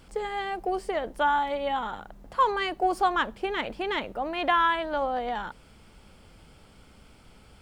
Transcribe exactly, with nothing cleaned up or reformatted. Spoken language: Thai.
เจ๊กูเสียใจอ่ะทำไมกูสมัครที่ไหนที่ไหนก็ไม่ได้เลยอ่ะ